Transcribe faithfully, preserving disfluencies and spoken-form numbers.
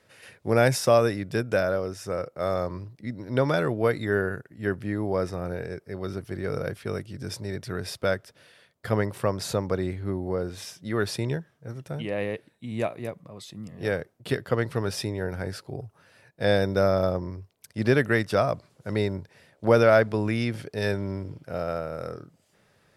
when I saw that you did that, I was, uh, um, you, no matter what your your view was on it, it, it was a video that I feel like you just needed to respect, coming from somebody who was, you were a senior at the time? Yeah, yeah, yeah, yeah I was senior. Yeah. yeah, coming from a senior in high school. And um, you did a great job. I mean, whether I believe in uh,